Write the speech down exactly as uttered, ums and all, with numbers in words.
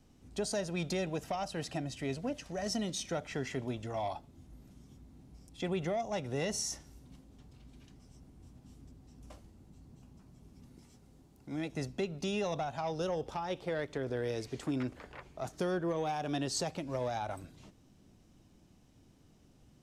Just as we did with phosphorus chemistry, is which resonance structure should we draw? Should we draw it like this? We make this big deal about how little pi character there is between a third row atom and a second row atom.